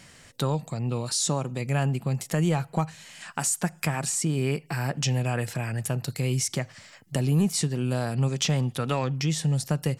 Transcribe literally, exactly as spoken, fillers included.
quando assorbe grandi quantità di acqua, a staccarsi e a generare frane, tanto che a Ischia dall'inizio del Novecento ad oggi sono state